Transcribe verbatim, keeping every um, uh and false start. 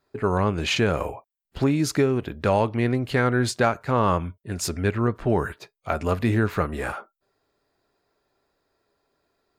or on the show, please go to dog man encounters dot com and submit a report. I'd love to hear from you.